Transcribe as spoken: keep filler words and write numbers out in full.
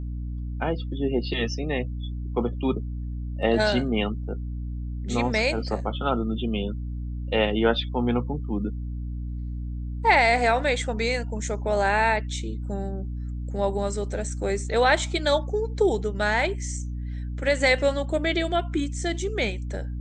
Ah, tipo de recheio assim, né? Cobertura. É de Ah, menta. de Nossa, cara, eu sou menta? apaixonado no de menta. É, e eu acho que combina com tudo. É, realmente combina com chocolate, com, com algumas outras coisas. Eu acho que não com tudo, mas, por exemplo, eu não comeria uma pizza de menta.